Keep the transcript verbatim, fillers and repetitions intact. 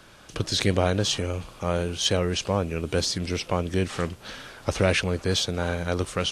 put this game behind us, you know, uh, see how we respond. You know, the best teams respond good from a thrashing like this, and I, I look for us